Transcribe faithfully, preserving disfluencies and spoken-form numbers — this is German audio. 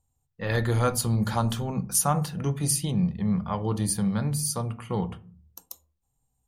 Er gehört zum Kanton Saint-Lupicin im Arrondissement Saint-Claude.